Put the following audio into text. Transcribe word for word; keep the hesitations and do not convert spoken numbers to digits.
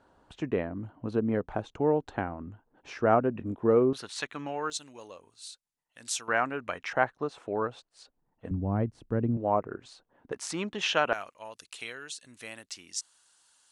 Amsterdam was a mere pastoral town, shrouded in groves of sycamores and willows, and surrounded by trackless forests and wide-spreading waters that seemed to shut out all the cares and vanities